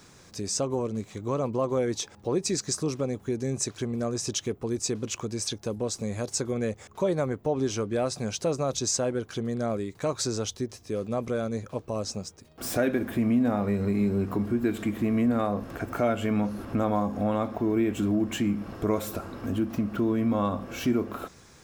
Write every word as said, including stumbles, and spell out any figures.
Sagovornik je Goran Blagojević, policijski službenik u jedinici kriminalističke policije Brčkog distrikta Bosne i Hercegovine, koji nam je pobliže objasnio šta znači sajber kriminal i kako se zaštititi od nabrojanih opasnosti. Sajber kriminal ili, ili kompjuterski kriminal, kad kažemo, nama onako riječ zvuči prosta. Međutim, tu ima širok